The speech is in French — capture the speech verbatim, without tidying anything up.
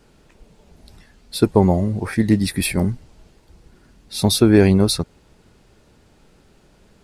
Cependant, au fil des discussions, Sanseverino s'intéresse